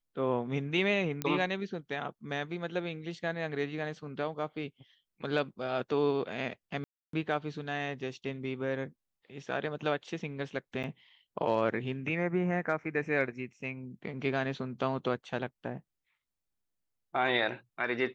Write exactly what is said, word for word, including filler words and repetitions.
तो हिंदी में हिंदी तो गाने भी सुनते हैं आप? मैं भी मतलब इंग्लिश गाने अंग्रेजी गाने सुनता हूँ काफी। मतलब अ, तो एम भी काफी सुना है, जस्टिन बीबर, ये सारे मतलब अच्छे सिंगर्स लगते हैं। और हिंदी में भी हैं काफी, जैसे अरिजीत सिंह, इनके गाने सुनता हूँ तो अच्छा लगता है। हाँ यार, अरिजीत